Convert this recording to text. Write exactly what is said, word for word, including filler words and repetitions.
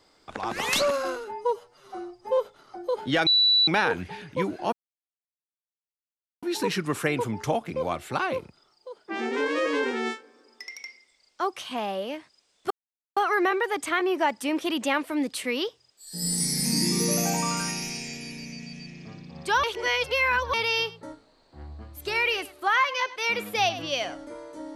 Blah, blah. Young man, you obviously should refrain from talking while flying. Okay. But, but remember the time you got Doom Kitty down from the tree? Don't move, Hero Kitty! Scaredy is flying up there to save you.